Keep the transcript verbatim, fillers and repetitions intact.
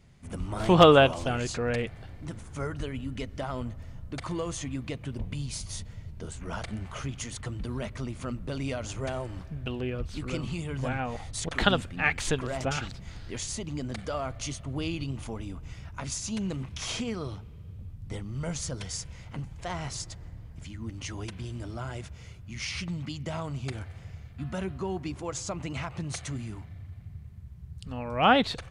The mind well, that crawlers. Sounded great. The further you get down, the closer you get to the beasts. Those rotten creatures come directly from Beliar's realm. Beliar's you realm. Can hear them. Wow. What kind of accent is that? They're sitting in the dark just waiting for you. I've seen them kill. They're merciless and fast. If you enjoy being alive, you shouldn't be down here. You better go before something happens to you. Alright.